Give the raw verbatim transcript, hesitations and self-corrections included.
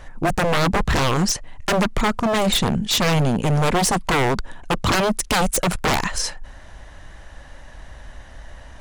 with the marble palace, and the proclamation shining in letters of gold upon its gates of brass.